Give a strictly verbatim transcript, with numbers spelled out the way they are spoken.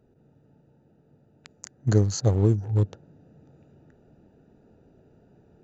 голосовой бот